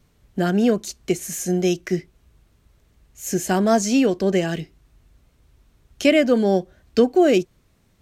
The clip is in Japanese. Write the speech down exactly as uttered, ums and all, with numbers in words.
波を切って進んでいく。凄まじい音である。けれども、どこへ行